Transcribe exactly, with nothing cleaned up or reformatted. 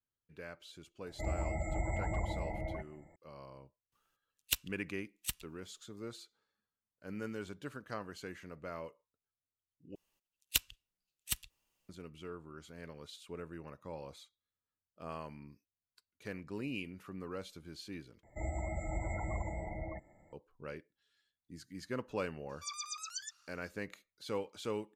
adapts his play style to protect himself to uh, mitigate the risks of this. And then there's a different conversation about and observers, analysts, whatever you want to call us, um, can glean from the rest of his season. Right? He's he's going to play more, and I think so. So